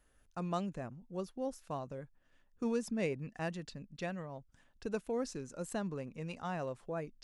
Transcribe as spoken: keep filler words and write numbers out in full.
Among them was Wolfe's father, who was made an adjutant-general to the forces assembling in the Isle of Wight.